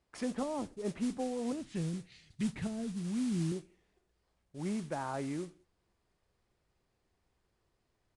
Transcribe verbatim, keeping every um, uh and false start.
and talk, and people will listen because we we value